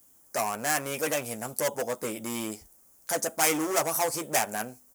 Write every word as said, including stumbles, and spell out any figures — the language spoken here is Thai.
ก่อนหน้านี้ก็ยังเห็นทำตัวปกติดีใครจะไปรู้ล่ะเพราะเขาคิดแบบนั้น